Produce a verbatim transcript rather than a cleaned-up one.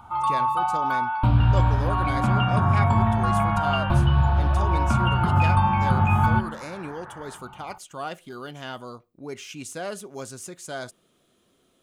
Jennifer Tillman, local organizer of Havre Toys for Tots. And Tillman's here to recap their third annual Toys for Tots drive here in Havre, which she says was a success.